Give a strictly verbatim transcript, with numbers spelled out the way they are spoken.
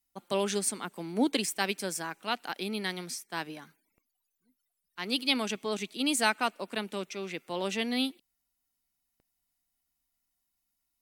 položil som ako múdry staviteľ základ a iný na ňom stavia. A nik nemôže položiť iný základ, okrem toho, čo už je položený.